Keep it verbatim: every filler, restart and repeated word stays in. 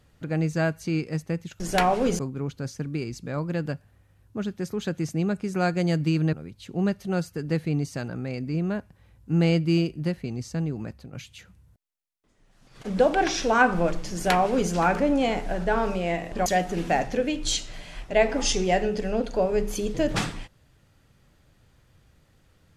organizaciji Estetičkog društva Srbije iz Beograda možete slušati snimak izlaganja Divne Nović, umetnost definisana medijima, mediji definisani umetnošću. Dobar šlagvort za ovo izlaganje dao mi je Sreten Petrović, rekavši u jednom trenutku, ovo je citat: